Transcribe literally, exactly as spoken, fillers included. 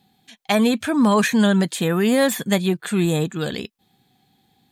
any promotional materials that you create, really.